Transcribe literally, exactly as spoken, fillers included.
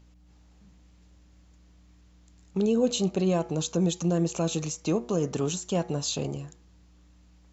мне очень приятно что между нами сложились теплые дружеские отношения